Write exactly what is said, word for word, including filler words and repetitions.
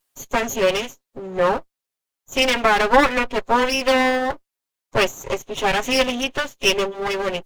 canciones, no. Sin embargo, lo que he podido pues escuchar así de lejitos tiene muy bonito.